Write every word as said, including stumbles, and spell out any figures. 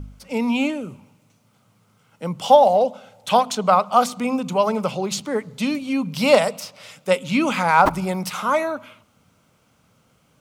in you. And Paul talks about us being the dwelling of the Holy Spirit. Do you get that you have the entire